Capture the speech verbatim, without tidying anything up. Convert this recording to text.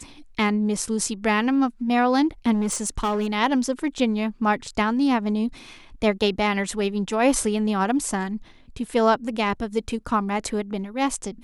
and Miss Lucy Branham of Maryland and Missus Pauline Adams of Virginia marched down the avenue, their gay banners waving joyously in the autumn sun, to fill up the gap of the two comrades who had been arrested.